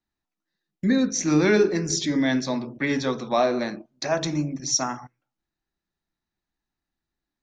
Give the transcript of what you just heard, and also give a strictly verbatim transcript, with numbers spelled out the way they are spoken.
Mutes little instruments on the bridge of the violin, deadening the sound.